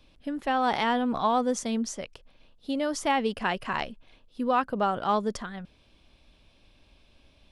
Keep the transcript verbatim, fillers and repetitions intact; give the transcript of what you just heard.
Him fella Adam all the same sick. He no savvy kai kai. He walk about all the time.